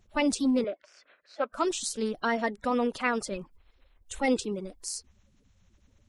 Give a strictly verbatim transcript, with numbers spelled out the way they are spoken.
Twenty minutes. Subconsciously, I had gone on counting. Twenty minutes.